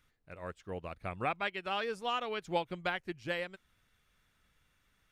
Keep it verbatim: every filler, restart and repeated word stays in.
at art scroll dot com. Rabbi Gedalia Zlotowitz, welcome back to J M.